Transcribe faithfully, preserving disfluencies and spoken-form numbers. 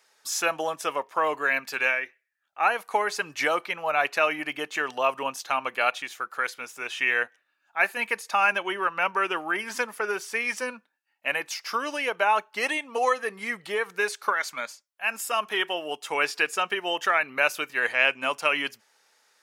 semblance of a program today. I, of course, am joking when I tell you to get your loved ones Tamagotchis for Christmas this year. I think it's time that we remember the reason for the season, and it's truly about getting more than you give this Christmas. And some people will twist it. Some people will try and mess with your head, and they'll tell you it's